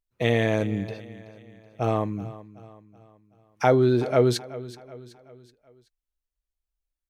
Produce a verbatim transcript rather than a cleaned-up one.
and um, I was I was I was I was I was